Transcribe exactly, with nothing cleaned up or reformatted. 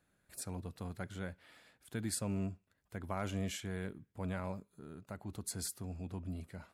chcelo do toho. Takže vtedy som tak vážnejšie poňal takúto cestu hudobníka.